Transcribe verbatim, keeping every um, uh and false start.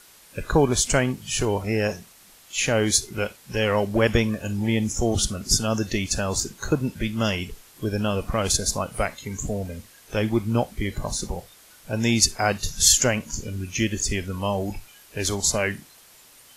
A cordless train saw here shows that there are webbing and reinforcements and other details that couldn't be made with another process like vacuum forming. They would not be possible, and these add to the strength and rigidity of the mould. There's also